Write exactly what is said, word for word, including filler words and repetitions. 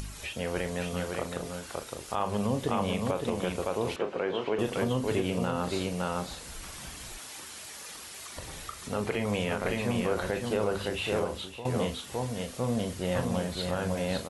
Вневременной временной поток. А внутренний, а внутренний поток – это то, что происходит внутри нас. Внутри нас. Например, Например, о чем бы хотелось еще вспомнить, вспомнить, помните, мы с вами